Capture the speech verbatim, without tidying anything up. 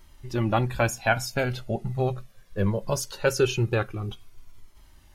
Sie liegt im Landkreis Hersfeld-Rotenburg im osthessischen Bergland.